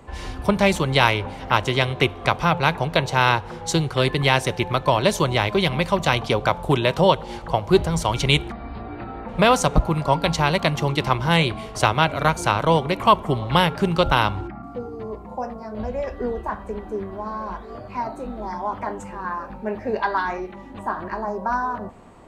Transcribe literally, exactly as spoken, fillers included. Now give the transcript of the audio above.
คนไทยส่วนใหญ่อาจจะยังติดกับภาพลักษณ์ของกัญชาซึ่งเคยเป็นยาเสพติดมาก่อนและส่วนใหญ่ก็ยังไม่เข้าใจเกี่ยวกับคุณและโทษของพืชทั้งสองชนิดแม้ว่าสรรพคุณของกัญชาและกัญชงจะทำให้สามารถรักษาโรคได้ครอบคลุมมากขึ้นก็ตามคือคนยังไม่ได้รู้จักจริงๆว่าแท้จริงแล้วกัญชามันคืออะไรสารอะไรบ้าง